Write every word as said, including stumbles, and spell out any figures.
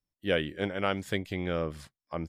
yeah, and, and I'm thinking of I'm